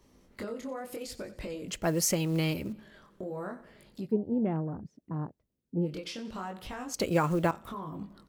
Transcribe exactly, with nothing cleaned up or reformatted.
Go to our Facebook page by the same name, or you can email us at the addiction podcast at yahoo dot com